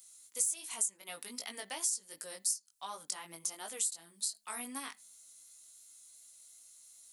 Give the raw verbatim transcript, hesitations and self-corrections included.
The safe hasn't been opened, and the best of the goods, all the diamonds and other stones, are in that.